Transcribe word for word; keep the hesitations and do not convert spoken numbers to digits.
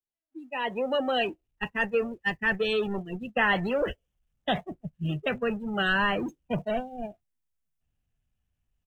Ligadinho, mamãe. Acabei, acabei, mamãe. Ligadinho. É bom demais.